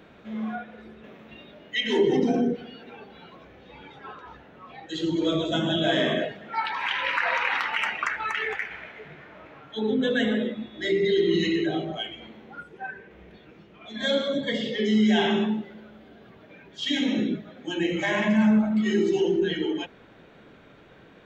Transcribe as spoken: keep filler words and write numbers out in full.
ido hudu da shugaban kasan Allah ya kuma nan ne ilimi yake da amfani idan kuka shirya shin wani kaya kuke so a yi